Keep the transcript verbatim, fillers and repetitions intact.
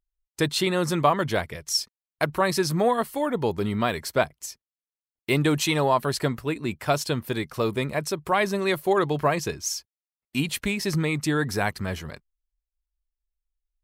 to chinos and bomber jackets at prices more affordable than you might expect. Indochino offers completely custom-fitted clothing at surprisingly affordable prices. Each piece is made to your exact measurement.